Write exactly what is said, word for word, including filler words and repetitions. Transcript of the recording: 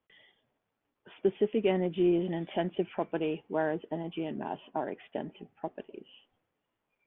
Specific energy is an intensive property, whereas energy and mass are extensive properties.